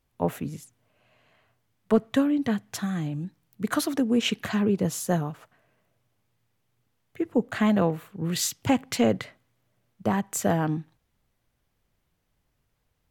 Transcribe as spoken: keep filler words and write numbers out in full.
office. But during that time, because of the way she carried herself, people kind of respected that um,